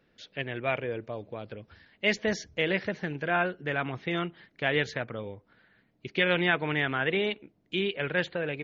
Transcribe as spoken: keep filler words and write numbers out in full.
en el barrio del Pau cuatro. Este es el eje central de la moción que ayer se aprobó. Izquierda Unida Comunidad de Madrid y el resto del equipo